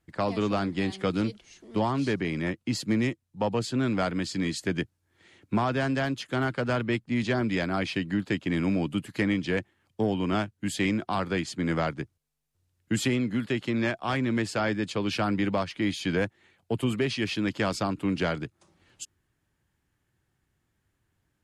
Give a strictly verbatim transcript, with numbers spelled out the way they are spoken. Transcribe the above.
Kaldırılan genç kadın doğan bebeğine ismini babasının vermesini istedi. Madenden çıkana kadar bekleyeceğim diyen Ayşe Gültekin'in umudu tükenince oğluna Hüseyin Arda ismini verdi. Hüseyin Gültekin'le aynı mesaide çalışan bir başka işçi de otuz beş yaşındaki Hasan Tuncer'di.